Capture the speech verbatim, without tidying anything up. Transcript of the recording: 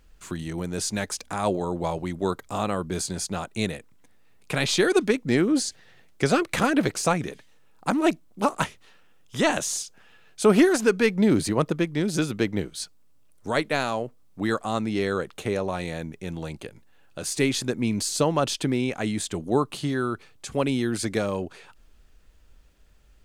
for you in this next hour while we work on our business, not in it. Can I share the big news? Because I'm kind of excited. I'm like, well, I, yes. So here's the big news. You want the big news? This is the big news. Right now, we are on the air at K L I N in Lincoln, a station that means so much to me. I used to work here twenty years ago.